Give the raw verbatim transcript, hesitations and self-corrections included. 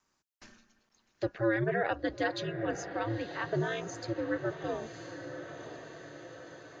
The perimeter of the duchy was from the Apennines to the river Po.